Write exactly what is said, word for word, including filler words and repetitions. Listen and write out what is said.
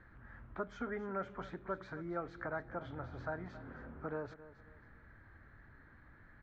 Tot sovint no és possible accedir als caràcters necessaris per a